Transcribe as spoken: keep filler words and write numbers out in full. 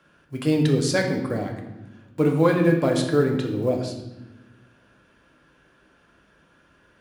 We came to a second crack, but avoided it by skirting to the west.